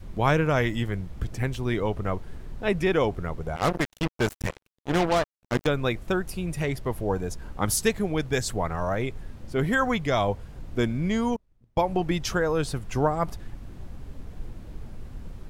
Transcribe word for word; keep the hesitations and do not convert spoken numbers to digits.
Why did I even potentially open up? I did open up with that. I'm going to keep this take. You know what? I've done like thirteen takes before this. I'm sticking with this one, alright? So here we go. The new Bumblebee trailers have dropped.